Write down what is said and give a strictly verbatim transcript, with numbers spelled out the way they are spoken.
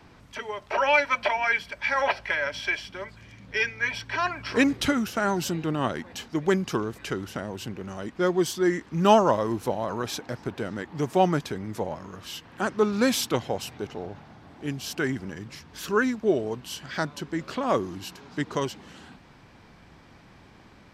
to a privatised healthcare system in this country. In two thousand eight, the winter of two thousand eight, there was the norovirus epidemic, the vomiting virus. At the Lister Hospital in Stevenage, three wards had to be closed because